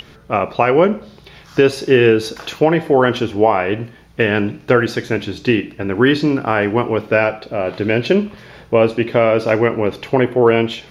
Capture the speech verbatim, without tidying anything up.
uh, plywood. This is twenty-four inches wide and thirty-six inches deep. And the reason I went with that uh, dimension was because I went with twenty-four inch